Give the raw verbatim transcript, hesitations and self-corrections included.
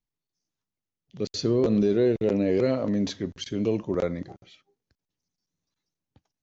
La seva bandera era negra amb inscripcions alcoràniques.